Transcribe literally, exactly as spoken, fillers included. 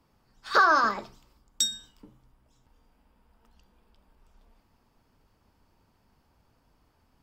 Hard.